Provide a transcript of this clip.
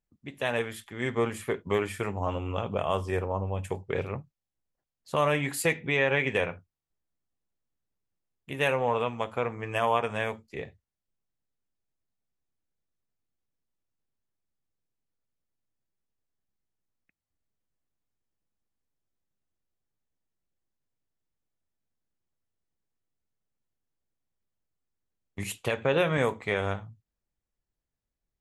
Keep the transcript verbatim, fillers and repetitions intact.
Bir tane bisküvi bölüş, bölüşürüm hanımla. Ben az yerim, hanıma çok veririm. Sonra yüksek bir yere giderim. Giderim oradan bakarım bir ne var ne yok diye. Hiç tepede mi yok ya?